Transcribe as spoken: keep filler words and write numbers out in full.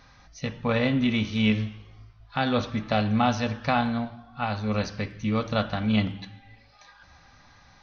se pueden dirigir al hospital más cercano a su respectivo tratamiento.